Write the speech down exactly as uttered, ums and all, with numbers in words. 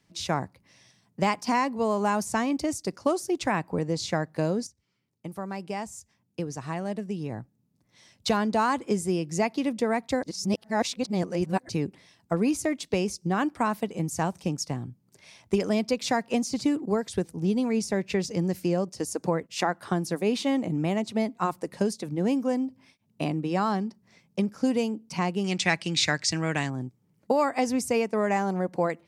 shark. That tag will allow scientists to closely track where this shark goes. And for my guests, it was a highlight of the year. John Dodd is the executive director of Snake Institute, a research-based nonprofit in South Kingstown. The Atlantic Shark Institute works with leading researchers in the field to support shark conservation and management off the coast of New England and beyond, including tagging and tracking sharks in Rhode Island. Or, as we say at the Rhode Island Report,